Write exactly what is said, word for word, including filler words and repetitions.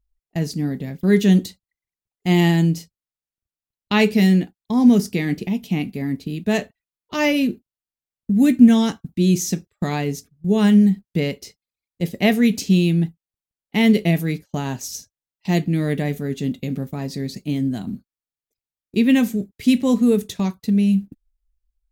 as neurodivergent. And I can almost guarantee, I can't guarantee, but I would not be surprised one bit if every team and every class had neurodivergent improvisers in them. Even if people who have talked to me